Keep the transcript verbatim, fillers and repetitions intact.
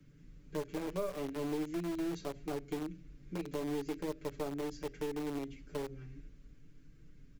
The flavor and amazing use of lighting make the musical performance a truly magical one.